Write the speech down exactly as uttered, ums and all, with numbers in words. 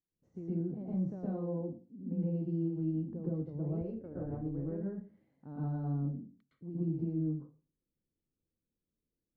suit, and so maybe we go to the lake or I mean the river. Um, we do